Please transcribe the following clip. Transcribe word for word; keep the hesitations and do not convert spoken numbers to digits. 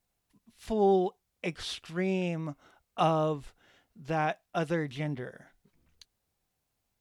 full extreme of that other gender.